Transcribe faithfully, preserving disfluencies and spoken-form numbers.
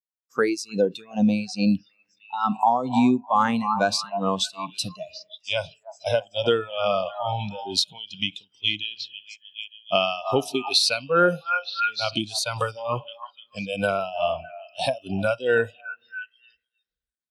crazy. They're doing amazing. Um, are you buying and investing in real estate today? Yeah. I have another uh, home that is going to be completed uh, hopefully December. It may not be December, though. And then uh, I have another